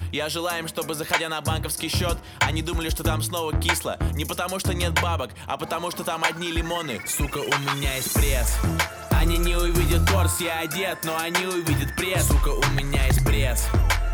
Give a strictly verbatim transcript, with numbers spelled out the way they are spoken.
Я желаю им, чтобы, заходя на банковский счет, они думали, что там снова кисло. Не потому что нет бабок, а потому что там одни лимоны. Сука, у меня есть пресс. Они не увидят торс, я одет, но они увидят пресс. Сука, у меня есть пресс.